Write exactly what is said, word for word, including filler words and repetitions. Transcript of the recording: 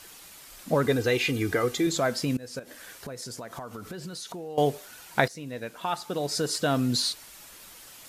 organization you go to. So I've seen this at places like Harvard Business School. I've seen it at hospital systems.